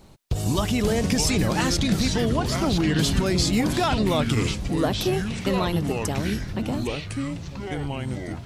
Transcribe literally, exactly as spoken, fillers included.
Lucky Land Casino, asking people, what's the weirdest place you've gotten lucky? Lucky? In line at the deli, I guess? Lucky? In line at the